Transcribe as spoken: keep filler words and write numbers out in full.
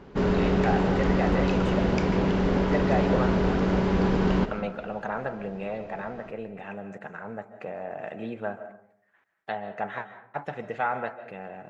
ترجع ترجع تاني ترجع ايوه. لما يك- لما كان عندك بلينجهام، كان عندك ايرلينج هالاند، كان عندك آه، ليفا، آه، كان ح- حتى في الدفاع عندك آه،